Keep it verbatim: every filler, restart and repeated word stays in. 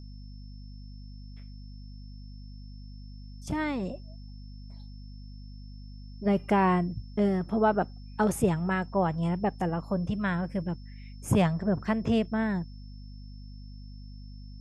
ใช่รายการเออเพราะว่าแบบเอาเสียงมาก่อนไงแล้วแบบแต่ละคนที่มาก็คือแบบเสียงคือแบบขั้นเทพมาก